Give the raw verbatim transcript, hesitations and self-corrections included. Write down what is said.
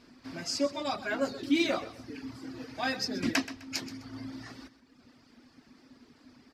Mas se eu colocar ela aqui, ó, olha pra você ver.